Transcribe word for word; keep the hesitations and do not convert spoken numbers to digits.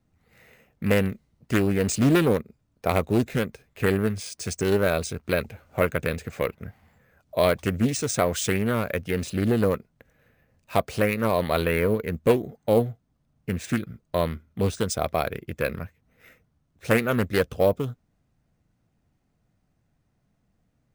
Men det er jo Jens Lillelund, der har godkendt Kelvins tilstedeværelse blandt holgerdanske folkene. Og det viser sig jo senere, at Jens Lillelund har planer om at lave en bog og en film om modstandsarbejde i Danmark. Planerne bliver droppet,